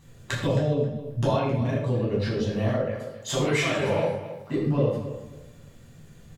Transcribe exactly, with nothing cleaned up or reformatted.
The whole body of medical literature is a narrative. So what if she's wrong? Well,